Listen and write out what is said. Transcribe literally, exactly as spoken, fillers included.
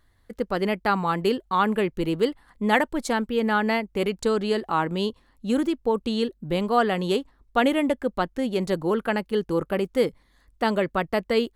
இரண்டாயிரத்து பதினெட்டாம் ஆண்டில் ஆண்கள் பிரிவில் நடப்பு சாம்பியனான டெரிட்டோரியல் ஆர்மி இறுதிப் போட்டியில் பெங்கால் அணியை பன்னிரெண்டுக்கு பத்து என்ற கோல் கணக்கில் தோற்கடித்து தங்கள் பட்டத்தை